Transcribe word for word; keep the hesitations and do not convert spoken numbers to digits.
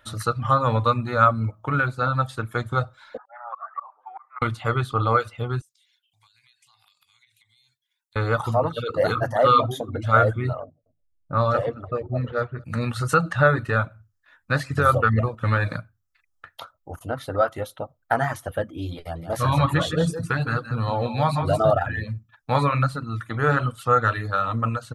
مسلسلات محمد رمضان دي يا عم كل سنة نفس الفكرة، إنه يتحبس ولا هو يتحبس، آه، ياخد خلاص احنا ياخد طار تعبنا أبوه اقسم مش بالله، عارف إيه. تعبنا. اه ياخد تعبنا طار أبوه والله. مش عارف إيه، المسلسلات اتهرت يعني، ناس كتير قاعد بالظبط. بيعملوها كمان يعني. وفي نفس الوقت يا اسطى انا هستفاد ايه يعني؟ مثلا هو ما فيش أي دلوقتي استفادة يا ابني، هو معظم الله أصلا ينور عليك. يعني معظم الناس الكبيرة هي اللي بتتفرج عليها، أما الناس